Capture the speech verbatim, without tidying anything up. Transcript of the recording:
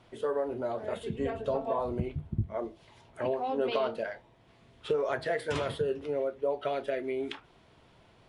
He started running his mouth. I said, dude, don't bother me. I'm, I don't want no contact. So I texted him. I said, you know what, don't contact me.